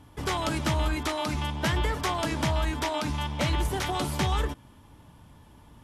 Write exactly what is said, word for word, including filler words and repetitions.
Doy doy doy, ben de boy boy boy. Elbise fosfor.